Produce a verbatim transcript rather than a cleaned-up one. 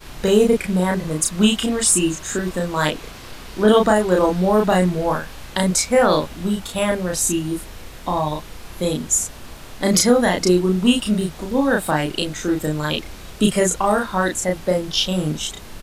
obey the commandments, we can receive truth and light, little by little, more by more, until we can receive all things. Until that day when we can be glorified in truth and light, because our hearts have been changed